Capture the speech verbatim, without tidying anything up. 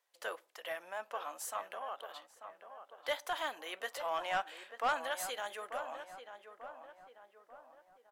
upp remmen på hans sandaler. Detta hände i Betania på andra sidan Jordan.